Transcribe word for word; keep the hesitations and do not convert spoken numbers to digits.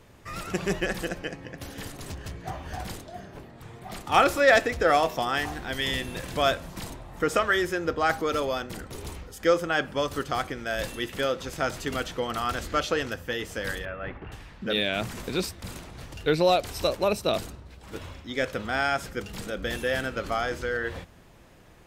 Honestly, I think they're all fine. I mean, but for some reason, the Black Widow one, Skills and I both were talking that we feel it just has too much going on, especially in the face area. Like, the, yeah, it just there's a lot, a lot of stuff. You got the mask, the, the bandana, the visor.